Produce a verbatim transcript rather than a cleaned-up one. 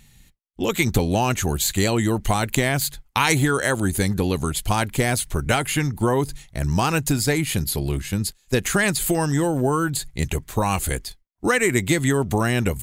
Looking to launch or scale your podcast? I Hear Everything delivers podcast production, growth, and monetization solutions that transform your words into profit. Ready to give your brand a